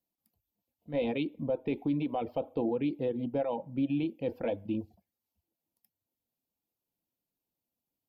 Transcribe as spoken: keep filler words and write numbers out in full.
Mary batté quindi i malfattori e liberò Billy e Freddie.